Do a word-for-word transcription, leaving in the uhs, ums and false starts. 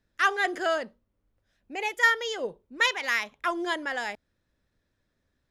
เอาเงินคืนเมเนเจอร์ไม่อยู่ไม่เป็นไรเอาเงินมาเลย